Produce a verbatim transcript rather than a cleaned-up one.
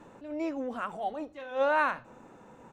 แล้วนี่กูหาของไม่เจอ